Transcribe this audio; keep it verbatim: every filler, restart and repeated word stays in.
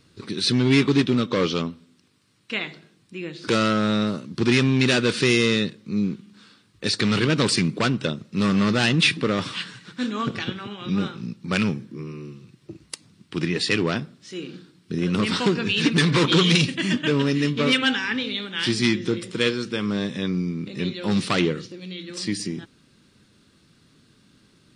Se m'havia acudit una cosa. Què? Digues. Que podríem mirar de fer... És que hem arribat als cinquanta. No, no d'anys, però... No, encara no, home. No, bueno, podria ser-ho, eh? Sí. Vull dir, no, anem pel camí. Anem pel camí. De moment anem pel... I anem anant, i anem anant. Sí, sí, sí tots sí. tres estem en, en, en on fire. Estem en ello. Sí, sí.